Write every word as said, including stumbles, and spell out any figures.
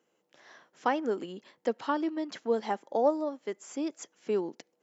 Finally, the parliament will have all of its seats filled.